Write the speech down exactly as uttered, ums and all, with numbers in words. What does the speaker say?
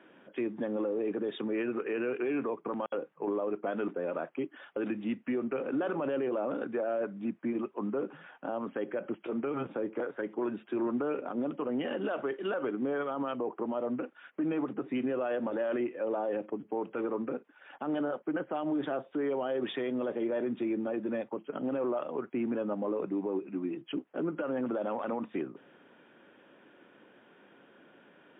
ഞങ്ങൾ ഏകദേശം ഏഴ് ഏഴ് ഏഴ് ഡോക്ടർമാർ ഉള്ള ഒരു പാനൽ തയ്യാറാക്കി. അതിൽ ജി പി ഉണ്ട്, എല്ലാവരും മലയാളികളാണ്. ജി പി ഉണ്ട്, സൈക്കാട്രിസ്റ്റ് ഉണ്ട്, സൈക്കോളജിസ്റ്റുകളുണ്ട്, അങ്ങനെ തുടങ്ങിയ എല്ലാ എല്ലാ പേരും ഡോക്ടർമാരുണ്ട്. പിന്നെ ഇവിടുത്തെ സീനിയറായ മലയാളികളായ പൊതുപ്രവർത്തകരുണ്ട്. അങ്ങനെ പിന്നെ സാമൂഹ്യ ശാസ്ത്രീയമായ വിഷയങ്ങളെ കൈകാര്യം ചെയ്യുന്ന ഇതിനെ കുറിച്ച് അങ്ങനെയുള്ള ഒരു ടീമിനെ നമ്മൾ രൂപ രൂപീകരിച്ചു. എന്നിട്ടാണ് ഞങ്ങൾ അനൗൺസ് ചെയ്തത്.